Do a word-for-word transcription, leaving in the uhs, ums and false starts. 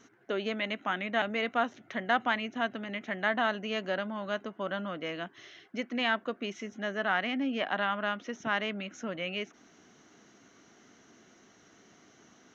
तो ये मैंने पानी डाल, मेरे पास ठंडा पानी था तो मैंने ठंडा डाल दिया, गर्म होगा तो फ़ौरन हो जाएगा। जितने आपको पीसेस नज़र आ रहे हैं ना, ये आराम आराम से सारे मिक्स हो जाएंगे।